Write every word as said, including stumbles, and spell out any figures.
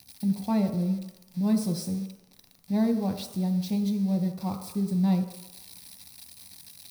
And quietly, noiselessly, Mary watched the unchanging weather cock through the night.